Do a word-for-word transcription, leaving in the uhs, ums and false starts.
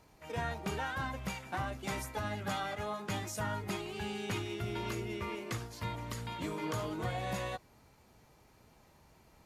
Triangular, aquí está el varón del sándwich y uno nuevo.